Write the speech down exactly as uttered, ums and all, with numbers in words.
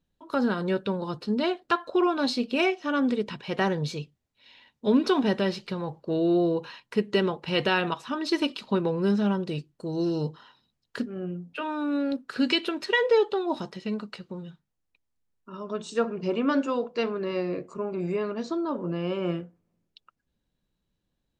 까지는 아니었던 것 같은데 딱 코로나 시기에 사람들이 다 배달 음식 엄청 배달 시켜 먹고 그때 막 배달 막 삼시세끼 거의 먹는 사람도 있고 그 음. 좀 그게 좀 트렌드였던 것 같아 생각해 보면. 아, 그 진짜 그럼 대리만족 때문에 그런 게 유행을 했었나 보네.